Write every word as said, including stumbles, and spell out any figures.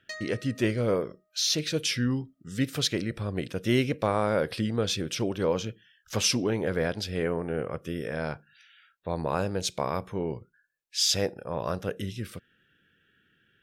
Ja, de dækker seksogtyve vidt forskellige parametre. Det er ikke bare klima og C O to, det er også forsuring af verdenshavene, og det er, hvor meget man sparer på sand og andre ikke for